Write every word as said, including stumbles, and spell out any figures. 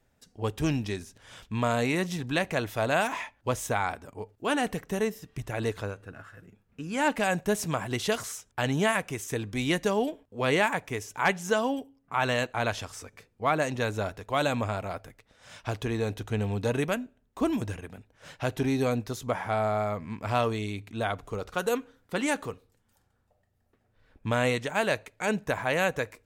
وتنجز ما يجلب لك الفلاح والسعادة، ولا تكترث بتعليقات الآخرين. إياك أن تسمح لشخص أن يعكس سلبيته ويعكس عجزه على على شخصك وعلى إنجازاتك وعلى مهاراتك. هل تريد أن تكون مدربا؟ كن مدربا. هل تريد أن تصبح هاوي لاعب كرة قدم؟ فليكن. ما يجعلك أنت حياتك